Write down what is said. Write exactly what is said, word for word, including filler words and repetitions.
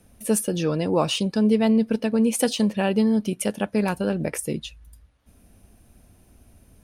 In questa stagione Washington divenne protagonista centrale di una notizia trapelata dal backstage.